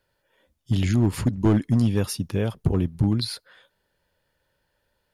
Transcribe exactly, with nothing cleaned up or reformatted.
Il joue au football universitaire pour les Bulls.